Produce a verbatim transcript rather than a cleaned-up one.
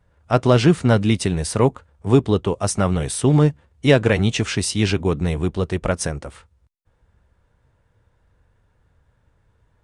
отложив на длительный срок выплату основной суммы и ограничившись ежегодной выплатой процентов.